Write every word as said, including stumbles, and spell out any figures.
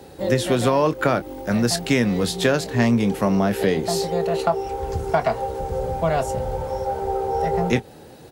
This was all cut and the skin was just hanging from my face. It